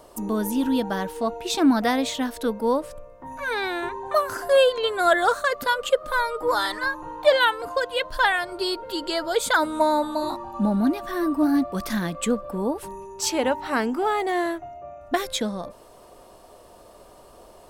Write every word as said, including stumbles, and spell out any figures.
بازی روی برفا پیش مادرش رفت و گفت من خیلی ناراحتم که پنگوئنم. دلم میخواد یه پرنده دیگه باشم ماما. مامان پنگوئن با تعجب گفت چرا پنگوئنم؟ بچه ها